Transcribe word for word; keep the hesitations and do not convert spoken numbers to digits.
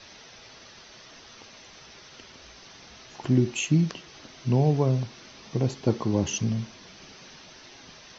включить новое простоквашино